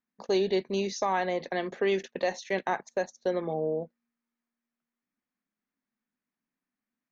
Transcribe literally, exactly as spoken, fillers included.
included new signage and improved pedestrian access to the mall.